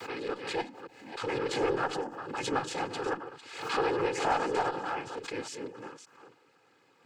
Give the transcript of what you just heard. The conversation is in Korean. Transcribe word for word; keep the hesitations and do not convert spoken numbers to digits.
이렇게 하나님을 나도 마지막 시간처럼 하나님을 사랑한다는 말을 듣게 했습니다.